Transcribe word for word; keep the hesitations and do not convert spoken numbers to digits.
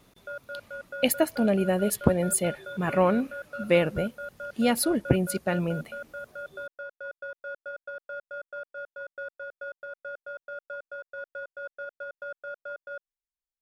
Estas tonalidades pueden ser marrón, verde y azul principalmente.